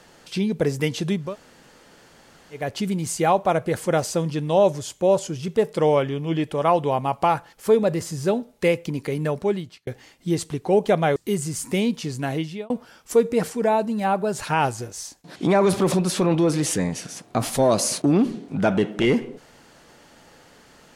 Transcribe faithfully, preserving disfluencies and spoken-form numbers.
Tinha o presidente do IBAMA, negativa inicial para a perfuração de novos poços de petróleo no litoral do Amapá foi uma decisão técnica e não política, e explicou que a maior existentes na região foi perfurado em águas rasas. Em águas profundas foram duas licenças, a Foz um, da B P,